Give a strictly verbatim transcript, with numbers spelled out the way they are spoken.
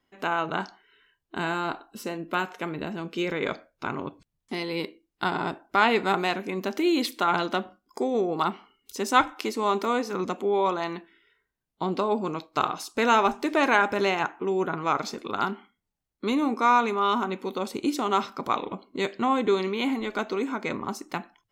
täältä ää, sen pätkän, mitä se on kirjoittanut. Eli ää, päivämerkintä tiistailta kuuma. Se sakkisuon toiselta puolen on touhunut taas. Pelaavat typerää pelejä luudan varsillaan. Minun kaalimaahani putosi iso nahkapallo. Noiduin miehen, joka tuli hakemaan sitä.